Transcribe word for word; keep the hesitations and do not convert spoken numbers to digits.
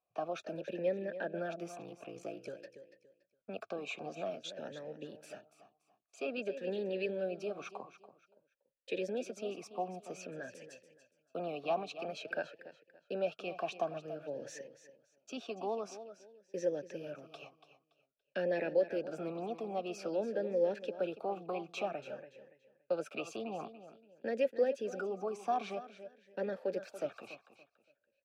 Того, что непременно однажды с ней произойдет. Никто еще не знает, что она убийца. Все видят в ней невинную девушку. Через месяц ей исполнится семнадцать. У нее ямочки на щеках и мягкие каштановые волосы, тихий голос и золотые руки. Она работает в знаменитой на весь Лондон лавке париков Бель Чарвилл. По воскресеньям, надев платье из голубой саржи, она ходит в церковь.